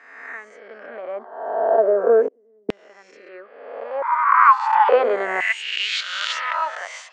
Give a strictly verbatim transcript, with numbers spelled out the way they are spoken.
and submitted other work for them to do. In an investigation of some office.